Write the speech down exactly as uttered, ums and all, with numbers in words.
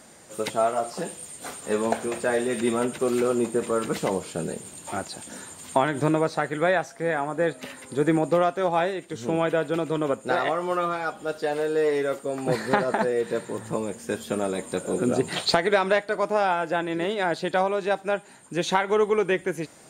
সার আছে এবং কেউ চাইলে ডিমান্ড করলেও নিতে পারবে, সমস্যা নেই। আচ্ছা, অনেক ধন্যবাদ শাকিল ভাই। আজকে আমাদের যদি মধ্যরাতেও হয় একটু সময় দেওয়ার জন্য ধন্যবাদ। না, আমার মনে হয় আপনার চ্যানেলে এরকম মধ্যরাতে এটা প্রথম এক্সেপশনাল একটা প্রোগ্রাম। শাকিল ভাই, আমরা একটা কথা জানি নেই, সেটা হলো যে আপনার যে ষাঁড় গরুগুলো দেখতেছি